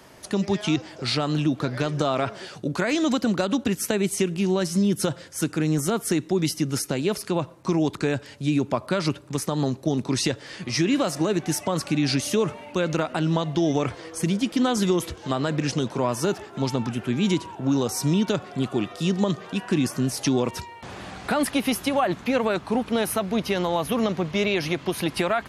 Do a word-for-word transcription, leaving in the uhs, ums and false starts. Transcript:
пути Жан-Люка Годара. Украину в этом году представит Сергей Лазница с экранизацией повести Достоевского «Кроткая». Ее покажут в основном конкурсе. Жюри возглавит испанский режиссер Педро Альмодовар. Среди кинозвезд на набережной Круазет можно будет увидеть Уилла Смита, Николь Кидман и Кристен Стюарт. Каннский фестиваль – первое крупное событие на Лазурном побережье после теракта